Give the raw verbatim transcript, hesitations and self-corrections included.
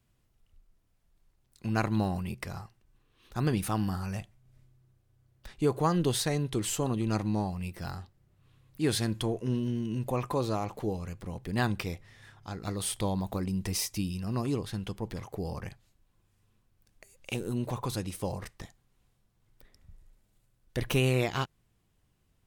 un'armonica a me mi fa male. Io quando sento il suono di un'armonica, io sento un, un qualcosa al cuore proprio, neanche al, allo stomaco, all'intestino, no, io lo sento proprio al cuore. È un qualcosa di forte. Perché ha,